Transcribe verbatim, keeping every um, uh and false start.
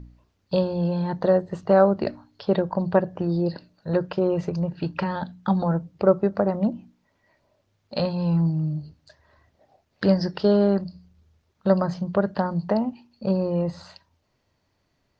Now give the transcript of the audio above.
Eh, a través de este audio quiero compartir lo que significa amor propio para mí. Eh, pienso que lo más importante es